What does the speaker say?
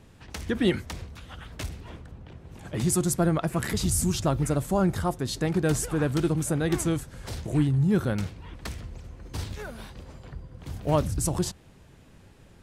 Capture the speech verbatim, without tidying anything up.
Gib ihm. Ey, hier sollte Spider-Man einfach richtig zuschlagen mit seiner vollen Kraft. Ich denke, das, der würde doch Mister Negative ruinieren. Oh, das ist auch richtig...